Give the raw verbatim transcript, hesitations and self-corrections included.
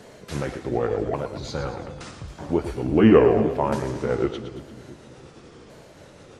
to make it the way I want it to sound. With the Leo, I'm finding that it's